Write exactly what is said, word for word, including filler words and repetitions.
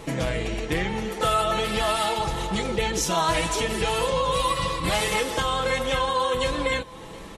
Ngày đêm ta bên nhau những đêm dài chiến đấu, ngày đêm ta bên nhau những đêm